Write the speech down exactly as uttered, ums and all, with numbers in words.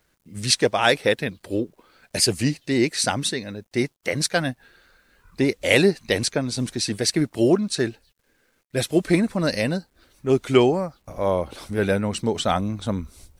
Vi skal bare ikke have den bro. Altså vi, det er ikke samsingerne, det er danskerne. Det er alle danskerne, som skal sige, hvad skal vi bruge den til? Lad os bruge pengene på noget andet. Noget klogere. Og vi har lavet nogle små sange, som